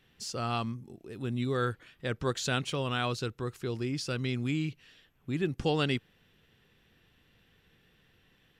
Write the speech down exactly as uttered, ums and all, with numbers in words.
Um, when you were at Brook Central and I was at Brookfield East, I mean, we we didn't pull any